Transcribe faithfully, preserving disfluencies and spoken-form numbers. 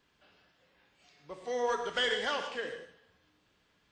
before debating health care.